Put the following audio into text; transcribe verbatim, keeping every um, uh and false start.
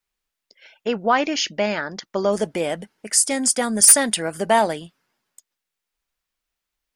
A whitish band below the bib extends down the center of the belly.